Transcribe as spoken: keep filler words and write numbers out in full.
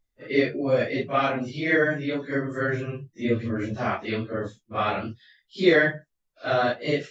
it uh, it bottomed here, the yield curve inversion, the yield conversion top, the yield curve bottom. Here, uh, it